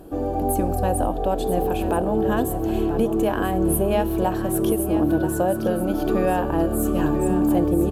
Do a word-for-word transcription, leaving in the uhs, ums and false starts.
beziehungsweise auch dort schnell Verspannung hast, leg dir ein sehr flaches Kissen unter. Das sollte nicht höher als ja, sieben Zentimeter